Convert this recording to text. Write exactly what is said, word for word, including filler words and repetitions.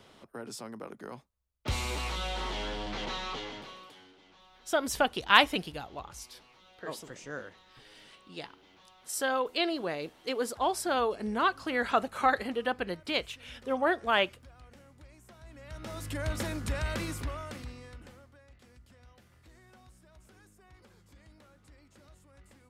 write a song about a girl. Something's fucky. I think he got lost, personally. Oh, for sure. Yeah. So, anyway, it was also not clear how the car ended up in a ditch. There weren't, like...